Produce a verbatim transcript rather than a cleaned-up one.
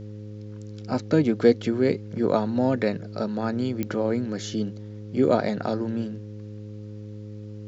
after you graduate you are more than A money withdrawing machine you are an alumni